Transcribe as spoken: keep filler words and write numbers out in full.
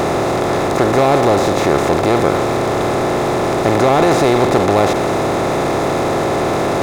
For God loves a cheerful giver. And God is able to bless